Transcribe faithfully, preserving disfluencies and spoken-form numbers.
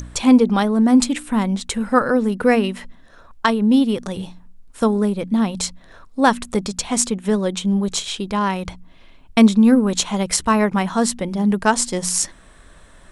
tended my lamented friend to her early grave, I immediately, though late at night, left the detested village in which she died, and near which had expired my husband and Augustus.